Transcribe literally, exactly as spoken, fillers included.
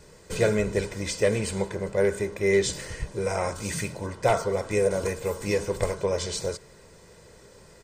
Especialmente el cristianismo, que me parece que es la dificultad o la piedra de tropiezo para todas estas